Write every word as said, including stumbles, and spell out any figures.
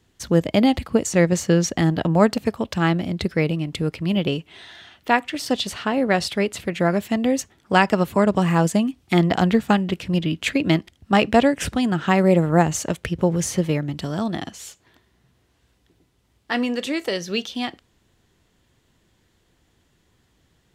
with inadequate services and a more difficult time integrating into a community. Factors such as high arrest rates for drug offenders, lack of affordable housing, and underfunded community treatment might better explain the high rate of arrests of people with severe mental illness. I mean, the truth is, we can't